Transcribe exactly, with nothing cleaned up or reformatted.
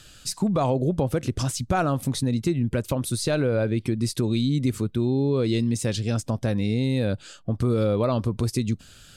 Scoop bah, regroupe en fait les principales hein, fonctionnalités d'une plateforme sociale avec des stories, des photos, il y a une messagerie instantanée, on peut, euh, voilà, on peut poster du